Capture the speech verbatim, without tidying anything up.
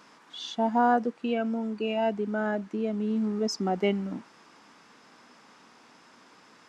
ޝަހާދު ކިޔަމުން ގެޔާ ދިމާއަށް ދިޔަ މީހުންވެސް މަދެއް ނޫން